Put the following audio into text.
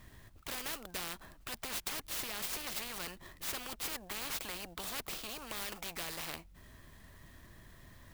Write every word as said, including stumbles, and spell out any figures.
ਪ੍ਰਣਬ ਦਾ ਪ੍ਰਤਿਸ਼ਠਿਤ ਸਿਆਸੀ ਜੀਵਨ ਸਮੁੱਚੇ ਦੇਸ਼ ਲਈ ਬਹੁਤ ਹੀ ਮਾਣ ਦੀ ਗੱਲ ਹੈ।